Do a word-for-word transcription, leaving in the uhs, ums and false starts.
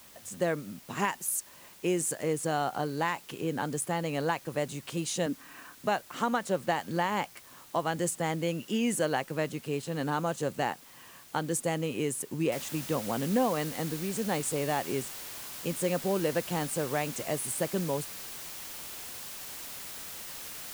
there perhaps is is a, a lack in understanding, a lack of education. But how much of that lack of understanding is a lack of education, and how much of that understanding is we actually don't want to know? And, and the reason I say that is in Singapore, liver cancer ranked as the second most